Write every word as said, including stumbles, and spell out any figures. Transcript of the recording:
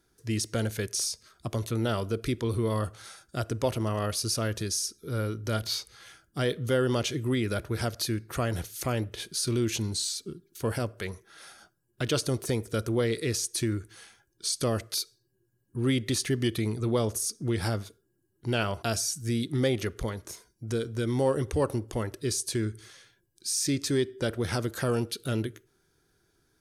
these benefits up until now, the people who are at the bottom of our societies, uh, that I very much agree that we have to try and find solutions for helping. I just don't think that the way is to start redistributing the wealth we have now as the major point. The, the more important point is to see to it that we have a current and